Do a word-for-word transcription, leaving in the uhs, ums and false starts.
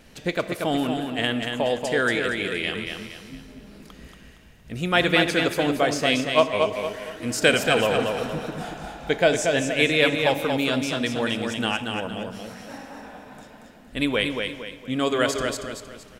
to pick up the phone and call Terry at eight a m And he might have answered the phone by saying, uh-oh, instead of hello, because an eight a m call from me on Sunday morning is not normal. Anyway, you know the rest of it.